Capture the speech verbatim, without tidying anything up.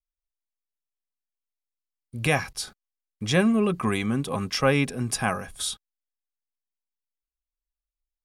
G A T – General Agreement on Trade and Tariffs.